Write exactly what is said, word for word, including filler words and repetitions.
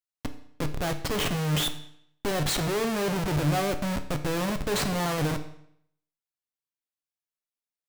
The practitioners, who have subordinated the development of their own personality